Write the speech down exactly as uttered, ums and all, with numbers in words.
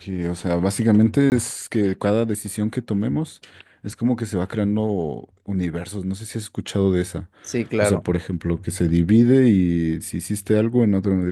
Que, o sea, básicamente es que cada decisión que tomemos es como que se va creando universos. No sé si has escuchado de esa. Sí, O sea, claro. por ejemplo, que se divide y si hiciste algo en otro